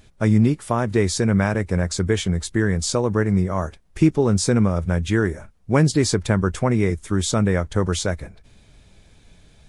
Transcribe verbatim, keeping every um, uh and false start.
A unique five-day cinematic and exhibition experience celebrating the art, people and cinema of Nigeria, Wednesday, September twenty-eighth through Sunday, October second.